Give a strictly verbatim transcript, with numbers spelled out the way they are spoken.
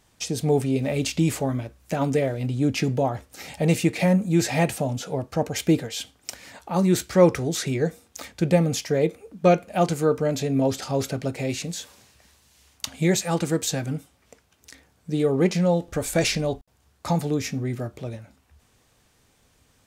this movie in H D format down there in the YouTube bar. And if you can, use headphones or proper speakers. I'll use Pro Tools here to demonstrate, but Altiverb runs in most host applications. Here's Altiverb seven, the original professional convolution reverb plugin.